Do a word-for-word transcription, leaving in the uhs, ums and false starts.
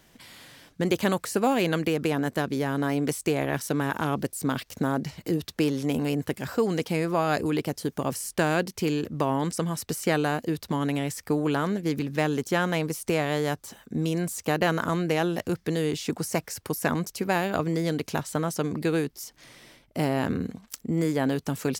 Men det kan också vara inom det benet där vi gärna investerar som är arbetsmarknad, utbildning och integration. Det kan ju vara olika typer av stöd till barn som har speciella utmaningar i skolan. Vi vill väldigt gärna investera i att minska den andel, uppe nu i tjugosex procent tyvärr, av niondeklassarna som går ut eh, nian utan full,